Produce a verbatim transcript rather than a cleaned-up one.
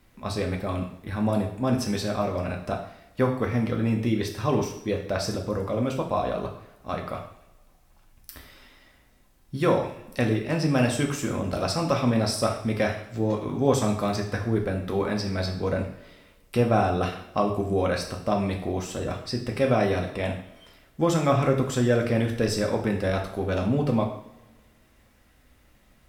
asia, mikä on ihan mainitsemisen arvoinen, että joukkueen henki oli niin tiivis, että halusi viettää sillä porukalla myös vapaa-ajalla aikaa. Joo, eli ensimmäinen syksy on täällä Santahaminassa, mikä Vuosankaan sitten huipentuu ensimmäisen vuoden keväällä alkuvuodesta tammikuussa ja sitten kevään jälkeen. Vuosankaan harjoituksen jälkeen yhteisiä opintoja jatkuu vielä muutama